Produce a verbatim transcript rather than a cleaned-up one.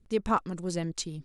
The apartment was empty.